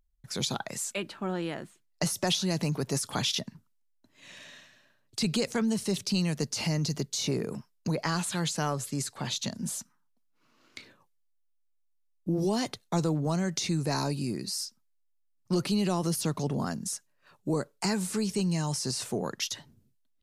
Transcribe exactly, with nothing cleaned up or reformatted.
exercise. It totally is. Especially, I think, with this question. To get from the fifteen or the ten to the two, we ask ourselves these questions. What are the one or two values, looking at all the circled ones, where everything else is forged?